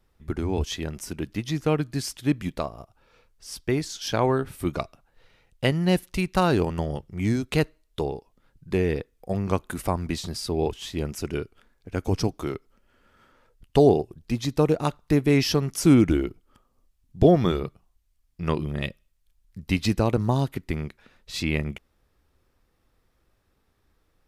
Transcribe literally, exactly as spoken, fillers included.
ブルーを支援するデジタルディストリビューター、スペースシャワーフが エヌエフティー 対応のミューケットで音楽ファンビジネスを支援するレコチョクとデジタルアクティベーションツール、ボムの運営、デジタルマーケティング支援